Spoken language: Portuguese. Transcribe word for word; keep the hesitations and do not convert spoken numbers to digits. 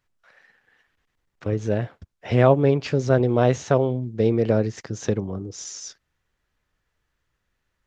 Pois é. Realmente os animais são bem melhores que os seres humanos.